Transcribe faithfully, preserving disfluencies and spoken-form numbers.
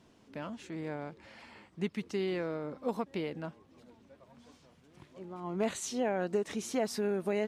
Je suis euh, députée euh, européenne. Eh ben, merci euh, d'être ici à ce voyage.